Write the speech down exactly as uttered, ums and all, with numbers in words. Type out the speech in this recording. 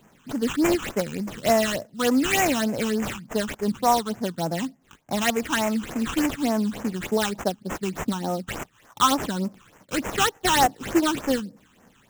to this new stage uh, where Miriam is just enthralled with her brother, and every time she sees him, she just lights up this big smile. It's awesome. It's like that she wants to